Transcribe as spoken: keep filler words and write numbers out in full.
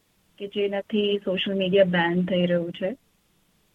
કે જેનાથી social media બેન થઈ રહ્યું છે.